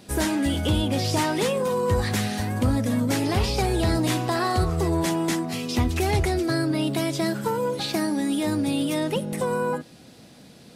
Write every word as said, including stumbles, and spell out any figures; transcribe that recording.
送你一个小礼物，我的未来想要你保护。小哥哥冒昧打招呼，想问有没有地图。